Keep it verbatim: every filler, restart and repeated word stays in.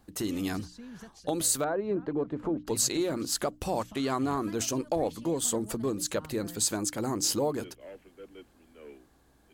tidningen. Om Sverige inte går till fotbolls-E M ska party Janne Andersson avgå som förbundskapten för svenska landslaget.